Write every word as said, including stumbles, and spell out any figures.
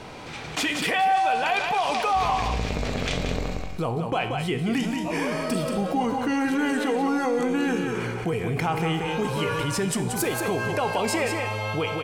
请 Kevin 来报告。老板严厉，抵不过歌声中有力。韦恩咖啡为眼皮撑住最后一道防线。韦